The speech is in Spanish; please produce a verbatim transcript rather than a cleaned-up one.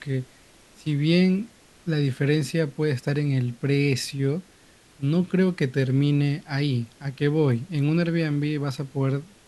que si bien la diferencia puede estar en el precio, no creo que termine ahí. ¿A qué voy? En un Airbnb vas a poder